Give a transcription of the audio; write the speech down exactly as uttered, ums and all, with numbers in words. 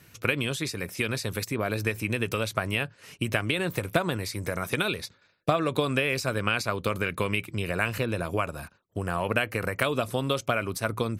premios y selecciones en festivales de cine de toda España y también en certámenes internacionales. Pablo Conde es además autor del cómic Miguel Ángel de la Guarda, una obra que recauda fondos para luchar contra